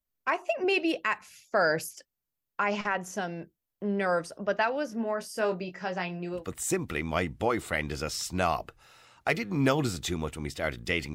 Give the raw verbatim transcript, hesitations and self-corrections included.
I think maybe at first I had some nerves, but that was more so because I knew it. But simply, my boyfriend is a snob. I didn't notice it too much when we started dating.